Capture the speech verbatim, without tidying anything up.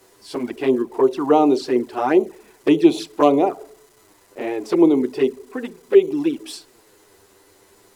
some of the kangaroo courts around the same time, they just sprung up. And some of them would take pretty big leaps.